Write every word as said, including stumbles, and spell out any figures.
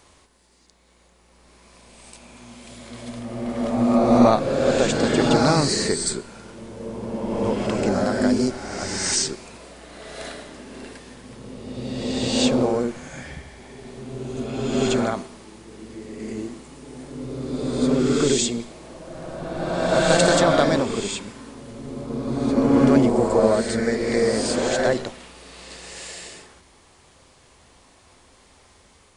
まあ、私たちは何節の時の中にあります。主の受難、その苦しみ、私たちのための苦しみ、そのことに心を集めて過ごしたいと